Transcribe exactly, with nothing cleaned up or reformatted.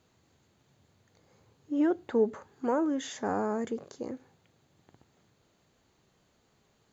ютуб малышарики